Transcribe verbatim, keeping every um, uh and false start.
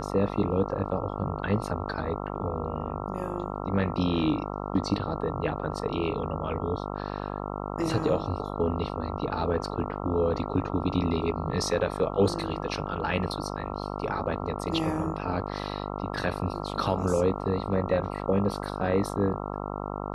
sehr viele Leute einfach auch in Einsamkeit und Ja. ich meine, die Suizidrate in Japan ist ja eh unnormal hoch. Das hat ja auch Ja. einen Grund. Ich meine, die Arbeitskultur, die Kultur, wie die leben, ist ja dafür Mhm. ausgerichtet, schon alleine zu sein. Die arbeiten ja zehn Stunden am Ja, Tag, die treffen das ist schon kaum krass. Leute. Ich meine, deren Freundeskreise